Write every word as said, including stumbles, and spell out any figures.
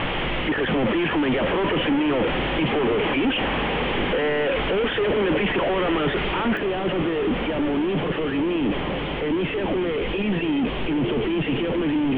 τη χρησιμοποιήσουμε για πρώτο σημείο υποδοχής. Ε, όσοι έχουν μπει στη χώρα μας, αν χρειάζονται διαμονή προσωρινή, εμείς έχουμε ήδη κινητοποιήσει και έχουμε δημιουργήσει